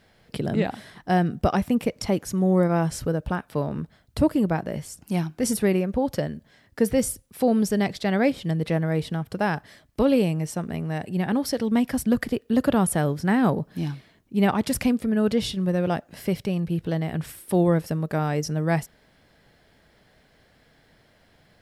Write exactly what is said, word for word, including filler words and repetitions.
curriculum. Yeah. Um, but I think it takes more of us with a platform talking about this. Yeah. This is really important because this forms the next generation and the generation after that. Bullying is something that, you know, and also it'll make us look at it, look at ourselves now. Yeah. You know, I just came from an audition where there were like fifteen people in it and four of them were guys and the rest